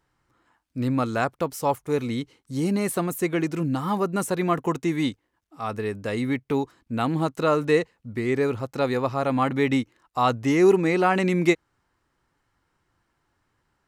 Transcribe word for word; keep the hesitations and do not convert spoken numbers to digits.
ನಿಮ್ಮ ಲ್ಯಾಪ್ಟಾಪ್ ಸಾಫ್ಟ್ವೇರ್ಲಿ ಏನೇ ಸಮಸ್ಯೆಗಳಿದ್ರೂ ನಾವದ್ನ ಸರಿಮಾಡ್ಕೊಡ್ತೀವಿ. ಆದ್ರೆ ದಯ್ವಿಟ್ಟು ನಮ್ಹತ್ರ ಅಲ್ದೇ ಬೇರೇವ್ರ್ ಹತ್ರ ವ್ಯವಹಾರ ಮಾಡ್ಬೇಡಿ, ಆ ದೇವ್ರ್ ಮೇಲಾಣೆ ನಿಮ್ಗೆ.